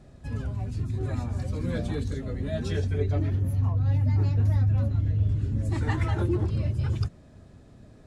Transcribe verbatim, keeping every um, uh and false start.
Sau nu e aceeași tărică vin? Nu e aceeași tărică vin.